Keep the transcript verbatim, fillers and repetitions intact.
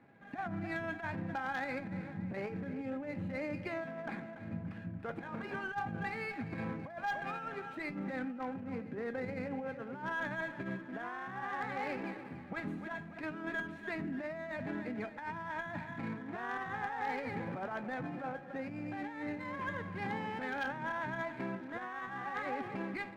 Tell you that night, baby, you ain't shaking. So tell me you love me, well I know you're cheating on me, baby, with a lie, lie. Wish I could have seen that in your eyes, lie, but I never did. Lie, lie.